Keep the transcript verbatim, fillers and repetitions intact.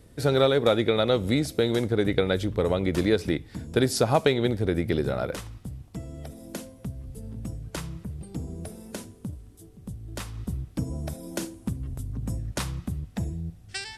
संग्रहालय प्राधिकरणानं वीस पेंग्विन खरेदी करण्याची परवानगी दिली असली तरी सहा पेंग्विन खरेदी केले जाणार आहेत.